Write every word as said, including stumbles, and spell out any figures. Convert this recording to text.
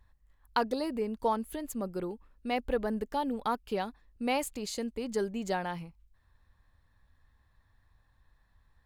ਅਗਲੇ ਦਿਨ ਕਾਨਫਰੰਸ ਮਗਰੋਂ ਮੈਂ ਪ੍ਰਬੰਧਕਾਂ ਨੂੰ ਆਖਿਆ, ਮੈਂ ਸਟੇਸ਼ਨ ਤੇ ਜਲਦੀ ਜਾਣਾ ਹੈ.